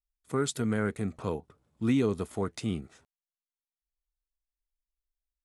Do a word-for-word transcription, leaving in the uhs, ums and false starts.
First American Pope, Leo the fourteenth.